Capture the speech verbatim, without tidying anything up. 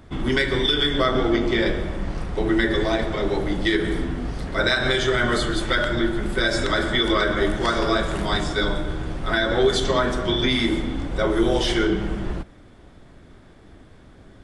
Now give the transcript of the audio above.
We make a living by what we get, but we make a life by what we give. By that measure, I must respectfully confess that I feel that I've made quite a life for myself, and I have always tried to believe that we all should